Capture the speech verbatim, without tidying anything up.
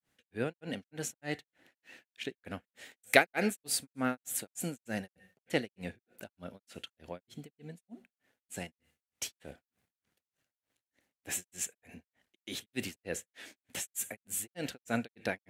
Hören im Standeseid steht genau. Ga ganz Ausmaß zu lassen, seine Tellerlänge Höhe, da haben wir unsere drei räumlichen Dimensionen, seine Tiefe. Das ist ein, ich liebe diesen Test. Das ist ein sehr interessanter Gedanke.